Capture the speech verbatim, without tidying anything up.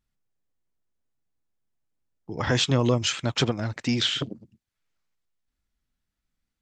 وحشني والله، مش شفناكش بقالنا كتير.